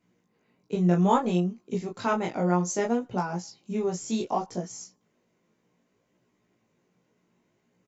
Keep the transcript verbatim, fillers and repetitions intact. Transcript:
In the morning, if you come at around seven plus, you will see otters.